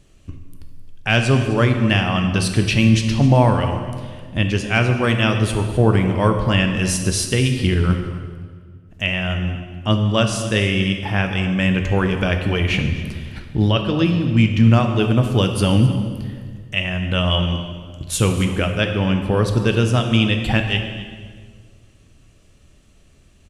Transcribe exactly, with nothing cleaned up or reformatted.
As of right now, and this could change tomorrow, and just as of right now, this recording, our plan is to stay here, and unless they have a mandatory evacuation. Luckily, we do not live in a flood zone, and um, so we've got that going for us, but that does not mean it can't... It,